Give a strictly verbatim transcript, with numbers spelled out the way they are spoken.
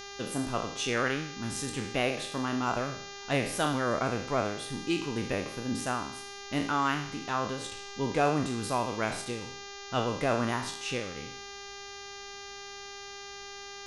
of some public charity. My sister begs for my mother. I have somewhere or other brothers who equally beg for themselves. And I, the eldest, will go and do as all the rest do. I will go and ask charity.